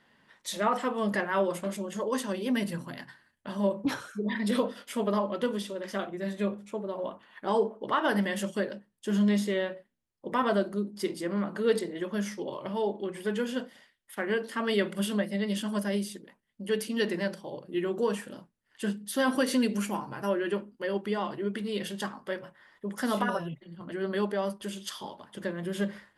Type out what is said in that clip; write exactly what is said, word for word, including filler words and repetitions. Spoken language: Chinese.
只要他们敢来我说事，我就说我小姨没结婚呀，然后一般就说不到我，对不起我的小姨，但是就说不到我。然后我爸爸那边是会的，就是那些我爸爸的哥姐姐们嘛，哥哥姐姐就会说。然后我觉得就是，反正他们也不是每天跟你生活在一起呗，你就听着点点头也就过去了。就虽然会心里不爽吧，但我觉得就没有必要，因为毕竟也是长辈嘛，就看到爸爸就确平常了，就是没有必要就是吵吧，就感觉就是